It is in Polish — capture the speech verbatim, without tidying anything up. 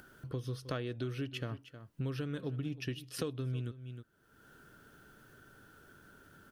pozostaje do życia. Możemy obliczyć co do minuty.